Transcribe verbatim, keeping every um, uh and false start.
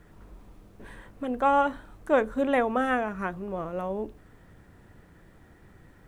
มันก็เกิดขึ้นเร็วมากอะค่ะคุณหมอแล้ว